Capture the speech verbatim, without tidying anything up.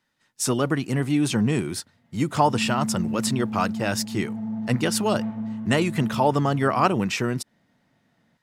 Celebrity interviews or news, you call the shots on what's in your podcast queue. And guess what? Now you can call them on your auto insurance